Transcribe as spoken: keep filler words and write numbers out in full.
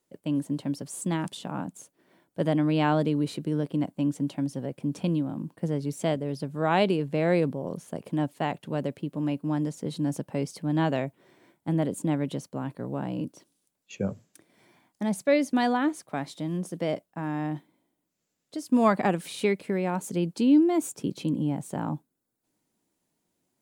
things in terms of snapshots. But then in reality, we should be looking at things in terms of a continuum. Because as you said, there's a variety of variables that can affect whether people make one decision as opposed to another, and that it's never just black or white. Sure. And I suppose my last question is a bit, uh, just more out of sheer curiosity. Do you miss teaching E S L?